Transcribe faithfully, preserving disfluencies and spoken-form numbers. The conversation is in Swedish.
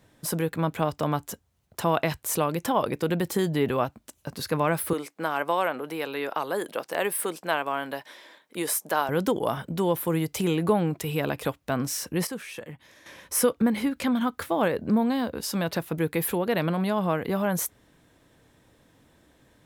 så brukar man prata om att ta ett slag i taget. Och det betyder ju då att, att du ska vara fullt närvarande. Och det gäller ju alla idrotter. Är du fullt närvarande just där och då, då får du ju tillgång till hela kroppens resurser. Så, men hur kan man ha kvar? Många som jag träffar brukar ju fråga det. Men om jag har, jag har en